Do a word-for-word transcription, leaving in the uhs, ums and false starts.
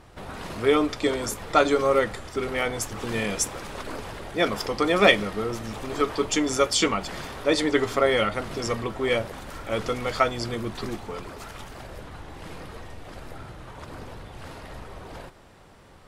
Wyjątkiem jest Tadzionorek, którym ja niestety nie jestem. Nie no, w to to nie wejdę, bo muszę to czymś zatrzymać. Dajcie mi tego frajera, chętnie zablokuję ten mechanizm jego truchłem.